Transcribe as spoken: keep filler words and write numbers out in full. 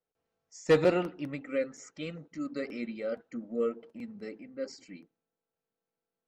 Several immigrants came to the area to work in the industry.